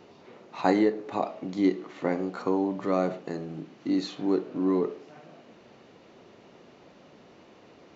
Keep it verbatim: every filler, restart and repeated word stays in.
Hyde Park Gate Frankel Drive and Eastwood Road